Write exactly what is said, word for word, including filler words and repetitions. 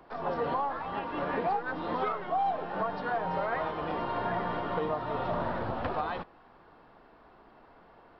I said, Mark, watch your ass, all right? Five.